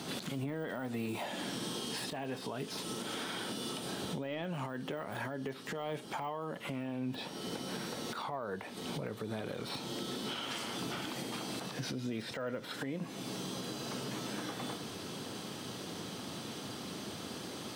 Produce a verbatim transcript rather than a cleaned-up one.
And here are the status lights. LAN, hard, hard disk drive, power, and card, whatever that is. This is the startup screen.